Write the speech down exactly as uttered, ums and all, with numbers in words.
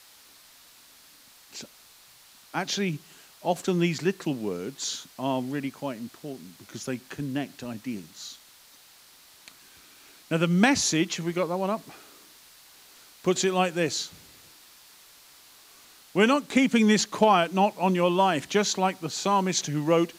Actually, often these little words are really quite important because they connect ideas. Now the Message, have we got that one up? Puts it like this. We're not keeping this quiet, not on your life, just like the psalmist who wrote,